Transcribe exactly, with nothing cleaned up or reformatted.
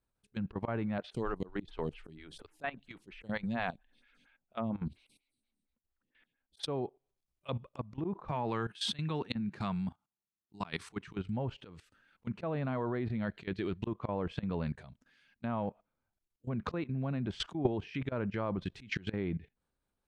been providing that sort of a resource for you. So thank you for sharing that. Um, so a, a blue-collar, single-income life, which was most of, when Kelly and I were raising our kids, it was blue-collar, single income. Now, when Clayton went into school, she got a job as a teacher's aide